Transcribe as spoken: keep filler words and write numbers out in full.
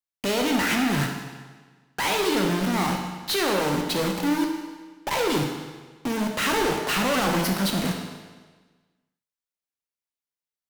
别忙了，빨리 오는 거 쭉 빨리 음, 바로 바로라고 해석하시면 돼요.